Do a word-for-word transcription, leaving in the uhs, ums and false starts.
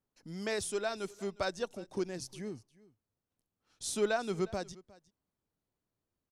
Mais cela ne veut pas dire qu'on connaisse Dieu. Cela ne veut pas dire